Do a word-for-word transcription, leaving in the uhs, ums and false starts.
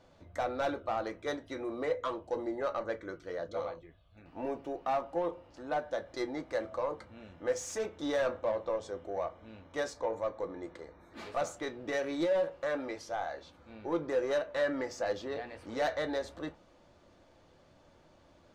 canal par lequel qui nous met en communion avec le Créateur. Moutou ako là t'as tenu quelconque, mais ce qui est important c'est quoi? Qu'est-ce qu'on va communiquer? Parce que derrière un message ou derrière un messager, il y a un esprit